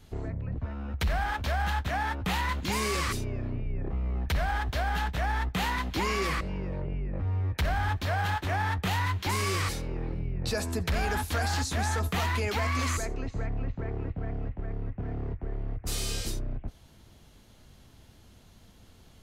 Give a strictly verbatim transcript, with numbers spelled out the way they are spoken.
Just to be the freshest, we so fucking reckless.